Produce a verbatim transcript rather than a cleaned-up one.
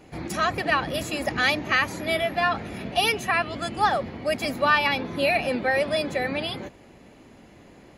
talk about issues I'm passionate about, and travel the globe, which is why I'm here in Berlin, Germany.